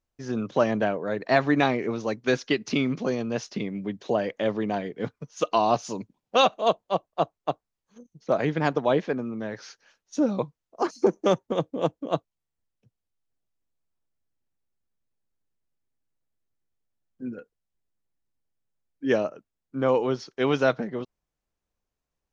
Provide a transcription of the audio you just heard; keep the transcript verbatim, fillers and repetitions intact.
season planned out, right? Every night it was like this get team playing this team. We'd play every night. It was awesome. So I even had the wife in in the mix. So yeah, no, it was it was epic. It was